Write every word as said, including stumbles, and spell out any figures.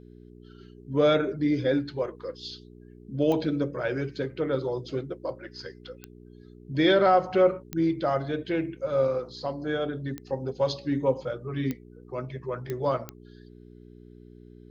were the health workers, both in the private sector as also in the public sector. Thereafter, we targeted uh, somewhere in the, from the first week of February twenty twenty-one